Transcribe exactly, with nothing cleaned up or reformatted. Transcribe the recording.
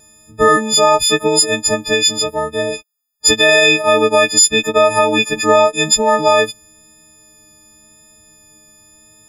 Burdens, obstacles, and temptations of our day. Today, I would like to speak about how we can draw into our life